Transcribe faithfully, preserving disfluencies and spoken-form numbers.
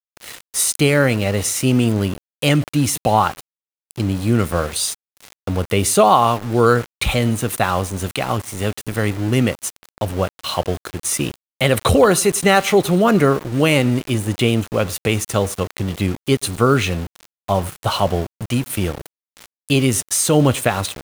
staring at a seemingly empty spot in the universe. And what they saw were tens of thousands of galaxies out to the very limits of what Hubble could see. And of course, it's natural to wonder, when is the James Webb Space Telescope going to do its version of the Hubble Deep Field? It is so much faster